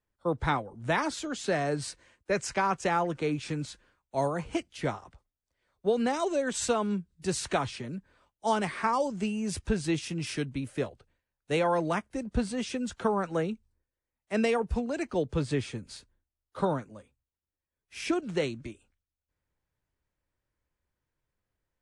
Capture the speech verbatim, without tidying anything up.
her power. Vassar says that Scott's allegations are a hit job. Well, now there's some discussion on how these positions should be filled. They are elected positions currently, and they are political positions currently. Should they be?